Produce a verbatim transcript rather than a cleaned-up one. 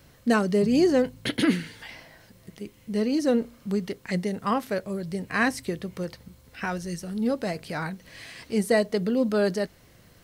Now, the reason, the, the reason we d I didn't offer or didn't ask you to put houses on your backyard is that the bluebirds are